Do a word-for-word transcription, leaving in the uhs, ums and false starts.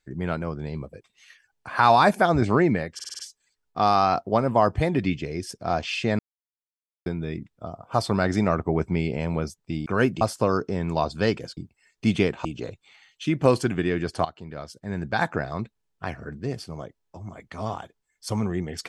You may not know the name of it. How I found this remix, uh, one of our Panda D Js, uh, Shannon, in the uh, Hustler magazine article with me and was the great hustler in Las Vegas, D J at D J. She posted a video just talking to us. And in the background, I heard this and I'm like, oh my God, someone remixed